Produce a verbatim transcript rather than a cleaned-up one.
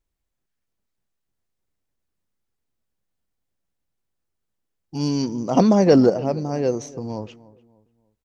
امم اهم حاجه اهم حاجه الاستمرار.